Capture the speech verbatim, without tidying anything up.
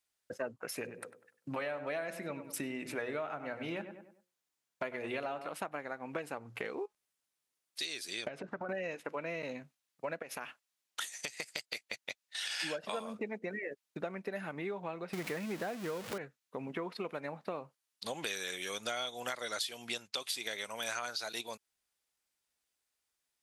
Exacto, sí. Voy a, voy a ver si, si, si le digo a mi amiga para que le diga a la otra, o sea, para que la convenza, porque uh, sí, sí. A veces se pone, se pone, se pone pesada. Igual si oh. también tienes, tienes, tú también tienes amigos o algo así que quieres invitar, yo pues con mucho gusto lo planeamos todo. No, hombre, yo andaba con una relación bien tóxica que no me dejaban salir con